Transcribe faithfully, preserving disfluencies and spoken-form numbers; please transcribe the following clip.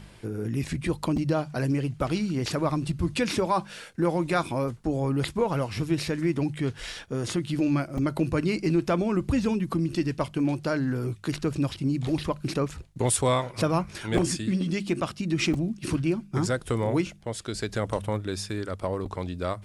euh, les futurs candidats à la mairie de Paris et savoir un petit peu quel sera le regard euh, pour le sport. Alors je vais saluer donc euh, ceux qui vont m'accompagner et notamment le président du comité départemental euh, Christophe Nortini. Bonsoir Christophe. Bonsoir. Ça va? Merci. Donc, une idée qui est partie de chez vous, il faut le dire. Hein? Exactement. Oui. Je pense que c'était important de laisser la parole aux candidats